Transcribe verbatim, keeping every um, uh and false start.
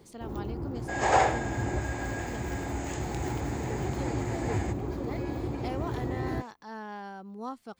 السلام عليكم يا ايوه انا آه موافق